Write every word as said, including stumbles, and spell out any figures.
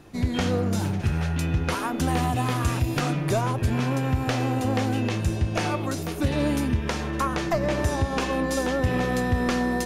I'm glad I've forgotten everything I ever learned.